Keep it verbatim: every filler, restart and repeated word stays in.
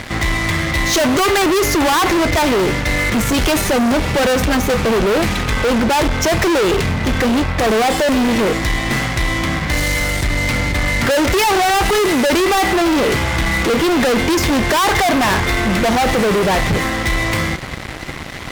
शब्दों में भी स्वाद होता है। किसी के सम्मुख परोसने से पहले एक बार चख ले कि कहीं कड़वा तो नहीं है। गलतियां होना कोई बड़ी बात नहीं है, लेकिन गलती स्वीकार करना बहुत बड़ी बात है।